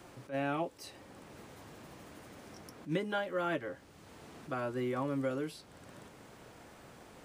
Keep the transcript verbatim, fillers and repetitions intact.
about Midnight Rider by the Allman Brothers.